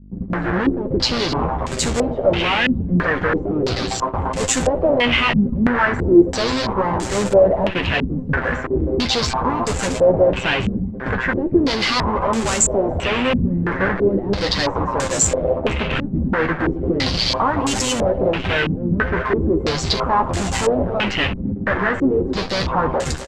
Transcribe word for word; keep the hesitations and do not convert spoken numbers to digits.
Two, to reach a large and diverse audience. The Tribeca Manhattan N Y C Cellular Brand Billboard Advertising Service features three different billboard sizes. The Tribeca Manhattan N Y C Cellular Brand Billboard Advertising Service is the perfect way to boost brands. R E D marketing firm will work with businesses to craft compelling content that resonates with their target.